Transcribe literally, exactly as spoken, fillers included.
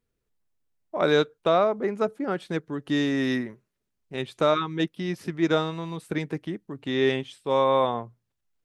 Olha, tá bem desafiante, né? Porque a gente tá meio que se virando nos trinta aqui, porque a gente só